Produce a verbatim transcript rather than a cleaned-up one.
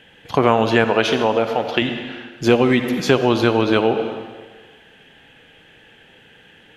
quatre-vingt-onzième Régiment d'Infanterie, zéro huit zéro zéro zéro.